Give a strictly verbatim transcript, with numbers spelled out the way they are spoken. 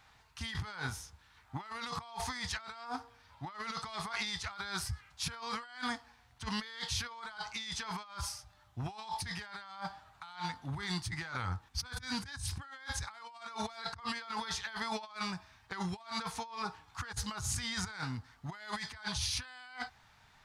keepers, where we look out for each other, where we look out for each other's children to make sure that each of us work together and win together. So in this spirit, I want to welcome you and wish everyone a wonderful Christmas season where we can share